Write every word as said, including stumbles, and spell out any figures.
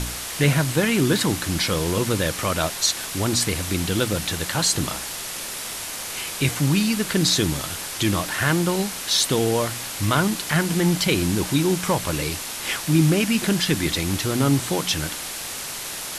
They have very little control over their products once they have been delivered to the customer. If we, the consumer, do not handle, store, mount and maintain the wheel properly, we may be contributing to an unfortunate